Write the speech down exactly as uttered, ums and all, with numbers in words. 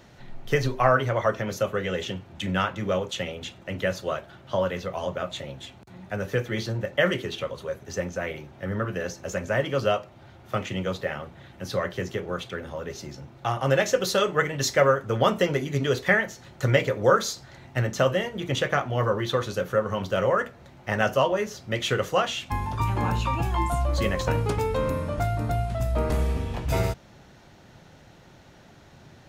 Kids who already have a hard time with self-regulation do not do well with change, and guess what? Holidays are all about change. And the fifth reason that every kid struggles with is anxiety. And remember this, as anxiety goes up, functioning goes down, and so our kids get worse during the holiday season. Uh, on the next episode, we're going to discover the one thing that you can do as parents to make it worse, and until then, you can check out more of our resources at forever homes dot org, and as always, make sure to flush and wash your hands. See you next time.